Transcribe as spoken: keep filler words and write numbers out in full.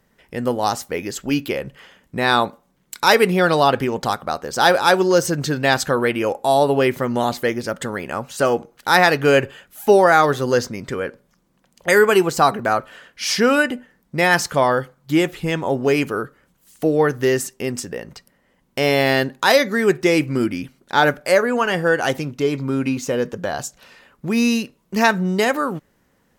in the Las Vegas weekend. Now, I've been hearing a lot of people talk about this. I, I would listen to the NASCAR radio all the way from Las Vegas up to Reno. So I had a good four hours of listening to it. Everybody was talking about, should NASCAR give him a waiver for this incident? And I agree with Dave Moody. Out of everyone I heard, I think Dave Moody said it the best. We have never